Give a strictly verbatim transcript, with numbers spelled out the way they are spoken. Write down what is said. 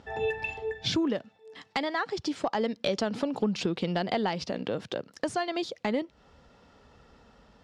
Schule. Eine Nachricht, die vor allem Eltern von Grundschulkindern erleichtern dürfte. Es soll nämlich einen